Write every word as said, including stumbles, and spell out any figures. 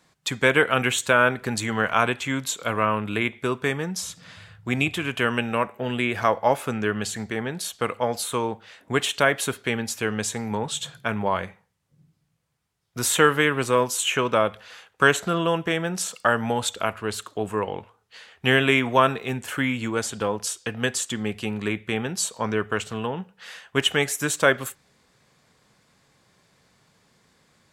To better understand consumer attitudes around late bill payments, we need to determine not only how often they're missing payments, but also which types of payments they're missing most and why. The survey results show that personal loan payments are most at risk overall. Nearly one in three U S adults admits to making late payments on their personal loan, which makes this type of